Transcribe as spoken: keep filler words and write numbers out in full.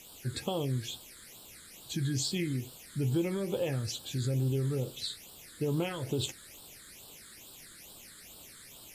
their tongues to deceive. The venom of asps is under their lips. Their mouth is